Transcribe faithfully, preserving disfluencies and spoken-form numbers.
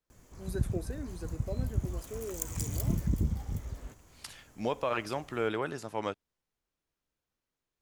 Vous êtes français, vous avez pas mal d'informations que moi. Moi, par exemple, les, ouais, les informations